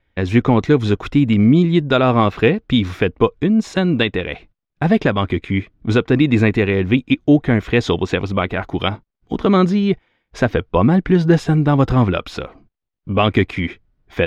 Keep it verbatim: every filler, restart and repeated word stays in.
À ce compte-là vous a coûté des milliers de dollars en frais, puis vous ne faites pas une scène d'intérêt. Avec la Banque Q, vous obtenez des intérêts élevés et aucun frais sur vos services bancaires courants. Autrement dit, ça fait pas mal plus de scènes dans votre enveloppe, ça. Banque Q, faites